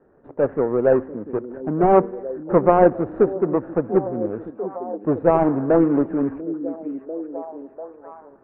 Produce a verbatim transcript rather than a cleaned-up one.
special relationship, and now provides a system of forgiveness designed mainly to